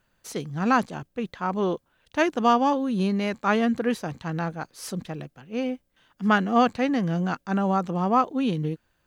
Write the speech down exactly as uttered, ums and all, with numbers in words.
စိတ်ငါးလကြာပိတ်ထားဖို့ထိုင်းသဘာဝဥယျာဉ်နဲ့သားရန်တရိษံဌာနကဆုံးဖြတ်လိုက်ပါတယ်အမှန်တော့ထိုင်းနိုင်ငံကအာဏာဝါသဘာဝဥယျာဉ်တွေ